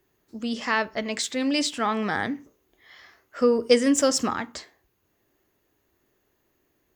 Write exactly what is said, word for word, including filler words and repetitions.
We have an extremely strong man who isn't so smart,